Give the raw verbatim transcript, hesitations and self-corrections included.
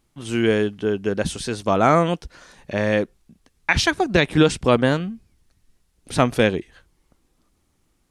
du, euh, de, de la saucisse volante. Euh, à chaque fois que Dracula se promène, ça me fait rire.